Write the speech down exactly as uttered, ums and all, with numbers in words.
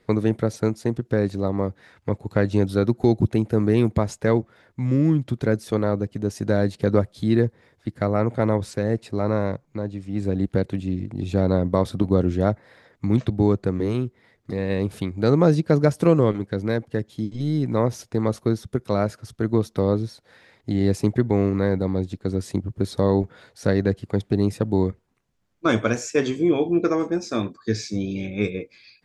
Quando vem pra Santos, sempre pede lá uma, uma cocadinha do Zé do Coco. Tem também um pastel muito tradicional daqui da cidade, que é do Akira. Fica lá no Canal sete, lá na, na divisa, ali perto de, de- já na Balsa do Guarujá. Muito boa também. É, enfim, dando umas dicas gastronômicas, né? Porque aqui, nossa, tem umas coisas super clássicas, super gostosas. E é sempre bom, né? Dar umas dicas assim pro pessoal sair daqui com a experiência boa. Não, e parece que você adivinhou como que eu tava pensando, porque assim, é,